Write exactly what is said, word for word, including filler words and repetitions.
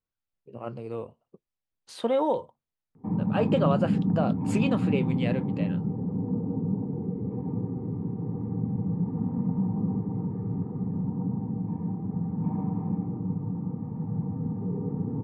のがあるんだけど、それを相手が技振った次のフレームにやるみたいな。